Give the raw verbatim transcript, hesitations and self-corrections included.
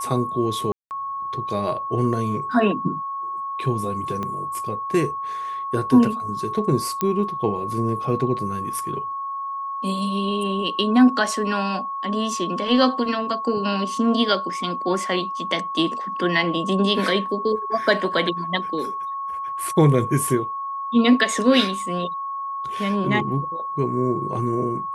参考書とかオンラインはい。教材みたいなのを使ってやってはい。た感じで、特にスクールとかは全然通ったことないんですけど。えー、え、なんかその、あれですね、大学の学部も心理学専攻されてたっていうことなんで、全然外国語学科とかでもなく、そうなんですよ。えなんかすごいですね。な、なんでも僕ろはもう、あの、